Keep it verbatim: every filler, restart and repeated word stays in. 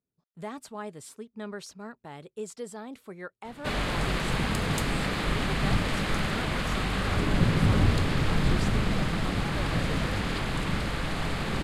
That's why the Sleep Number Smart Bed is designed for your ever-present